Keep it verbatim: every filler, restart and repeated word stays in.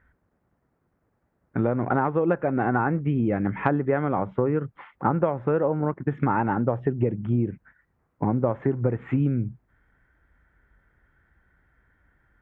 لا انا انا عاوز اقول لك، انا انا عندي يعني محل بيعمل عصاير. عنده عصاير اول مره ممكن تسمع عنها. عنده عصير جرجير، وعنده عصير برسيم.